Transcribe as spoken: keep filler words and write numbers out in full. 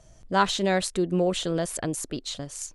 Lacheneur stood motionless and speechless.